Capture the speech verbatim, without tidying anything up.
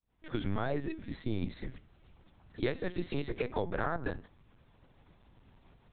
mais eficiência. E essa eficiência que é cobrada